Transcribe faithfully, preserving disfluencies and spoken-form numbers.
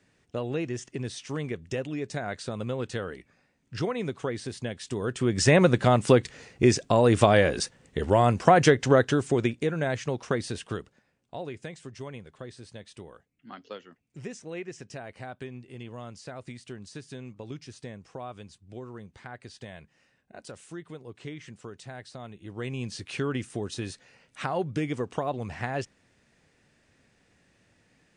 the latest in a string of deadly attacks on the military. Joining the crisis next door to examine the conflict is Ali Fayez, Iran project director for the International Crisis Group. Ali, thanks for joining the Crisis Next Door. My pleasure. This latest attack happened in Iran's southeastern Sistan Baluchistan province bordering Pakistan. That's a frequent location for attacks on Iranian security forces. How big of a problem has